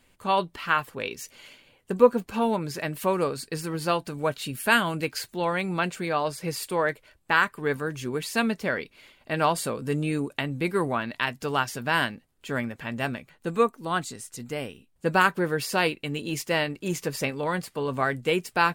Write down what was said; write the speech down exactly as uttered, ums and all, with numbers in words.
called Pathways. The book of poems and photos is the result of what she found exploring Montreal's historic Back River Jewish Cemetery, and also the new and bigger one at De La Savane during the pandemic. The book launches today. The Back River site in the East End, east of Saint Lawrence Boulevard, dates back